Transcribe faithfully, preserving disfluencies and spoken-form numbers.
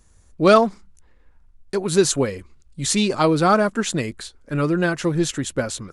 Well, it was this way. You see, I was out after snakes and other natural history specimens.